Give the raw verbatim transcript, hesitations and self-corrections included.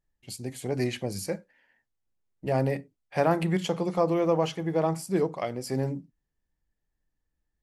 içerisindeki süre değişmez ise. Yani herhangi bir çakılı kadro ya da başka bir garantisi de yok. Aynı senin